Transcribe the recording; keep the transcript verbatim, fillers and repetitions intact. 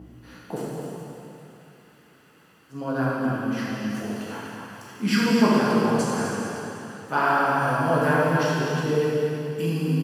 گفت مادرم ایشون فوت کرد. ایشون رو فوت کرد و مادرم داشته که این